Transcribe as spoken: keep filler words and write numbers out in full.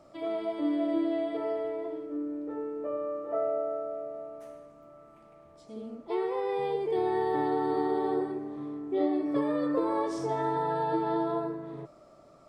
亲爱的，任何过想